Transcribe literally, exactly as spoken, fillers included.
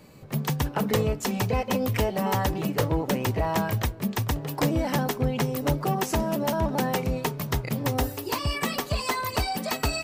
Abdu ya ce daɗin kalami ga Ubaida. Ku yi haƙuri ban kosa ba mare.